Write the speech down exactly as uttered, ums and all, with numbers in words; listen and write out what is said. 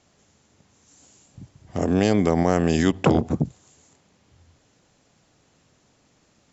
обмен домами ютуб